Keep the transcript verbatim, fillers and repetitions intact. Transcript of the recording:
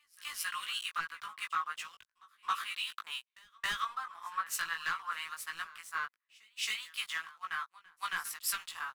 کے ضروری عبادتوں کے باوجود مخیریق نے پیغمبر محمد صلی اللہ علیہ وسلم کے ساتھ شریک جنگ ہونا مناسب سمجھا۔